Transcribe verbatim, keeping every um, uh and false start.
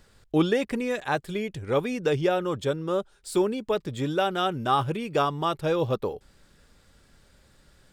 ઉલ્લેખનીય ઍથ્લીટ રવિ દહિયાનો જન્મ સોનીપત જિલ્લાના નાહરી ગામમાં થયો હતો.